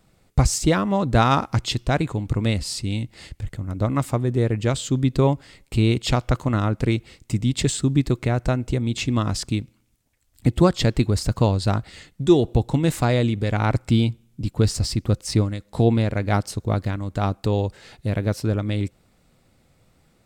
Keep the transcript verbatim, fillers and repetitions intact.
passiamo da accettare i compromessi, perché una donna fa vedere già subito che chatta con altri, ti dice subito che ha tanti amici maschi e tu accetti questa cosa, dopo come fai a liberarti di questa situazione? Come il ragazzo qua che ha notato, il ragazzo della mail